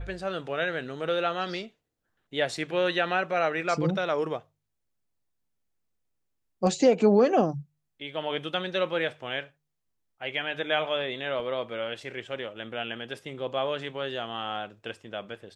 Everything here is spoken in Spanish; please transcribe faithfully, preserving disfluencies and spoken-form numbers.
pensado en ponerme el número de la mami y así puedo llamar para abrir la Sí. puerta de la urba. Hostia, qué bueno. Y como que tú también te lo podrías poner. Hay que meterle algo de dinero, bro, pero es irrisorio. En plan, le metes cinco pavos y puedes llamar trescientas veces.